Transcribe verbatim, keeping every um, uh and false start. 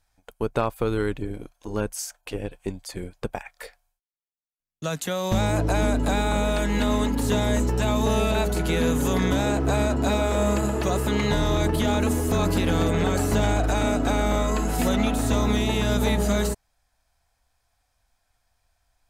without further ado, let's get into the back. Like your I, I, I know inside that we'll have to give them out, but for now I gotta fuck it up myself. When you told me every person